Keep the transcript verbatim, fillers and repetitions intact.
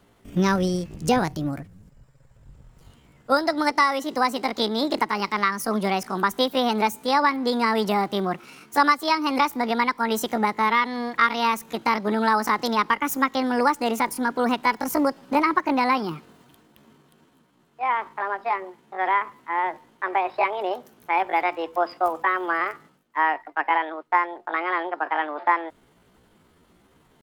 Ngawi, Jawa Timur. Untuk mengetahui situasi terkini, kita tanyakan langsung jurnalis Kompas T V Hendra Setiawan di Ngawi, Jawa Timur. Selamat siang Hendra, bagaimana kondisi kebakaran area sekitar Gunung Lawu saat ini? Apakah semakin meluas dari seratus lima puluh hektar tersebut dan apa kendalanya? Ya, selamat siang saudara. Uh, sampai siang ini saya berada di posko utama uh, kebakaran hutan, penanganan kebakaran hutan